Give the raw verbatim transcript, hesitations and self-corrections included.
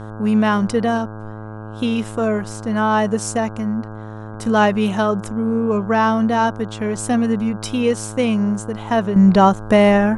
We mounted up, he first and I the second, till I beheld through a round aperture some of the beauteous things that heaven doth bear.